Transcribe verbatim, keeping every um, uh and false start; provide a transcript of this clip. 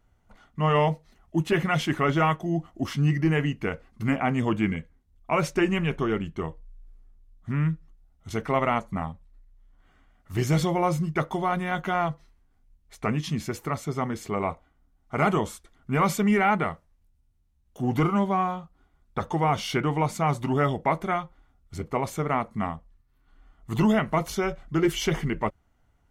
No jo, u těch našich ležáků už nikdy nevíte, dne ani hodiny. Ale stejně mě to je líto. Hm, řekla vrátná. Vyzařovala z ní taková nějaká... Staniční sestra se zamyslela. Radost, měla jsem jí ráda. Kůdrnová, taková šedovlasá z druhého patra? Zeptala se vrátná. V druhém patře byly všechny patry.